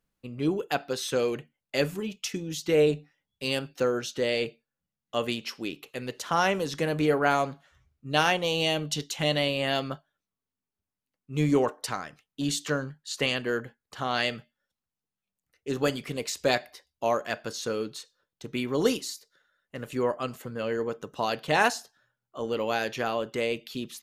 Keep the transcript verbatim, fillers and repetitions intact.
a new episode every Tuesday and Thursday of each week. And the time is going to be around nine a.m. to ten a.m. New York time. Eastern Standard Time is when you can expect our episodes to be released. And if you are unfamiliar with the podcast, A Little Agile a Day keeps